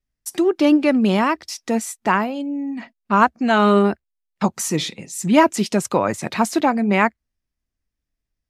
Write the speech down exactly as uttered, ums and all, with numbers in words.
Hast du denn gemerkt, dass dein Partner toxisch ist? Wie hat sich das geäußert? Hast du da gemerkt,